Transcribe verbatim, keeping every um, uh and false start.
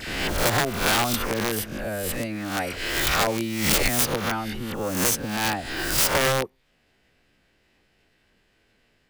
the whole brown Twitter uh, thing and like how we cancel brown people and this and that. So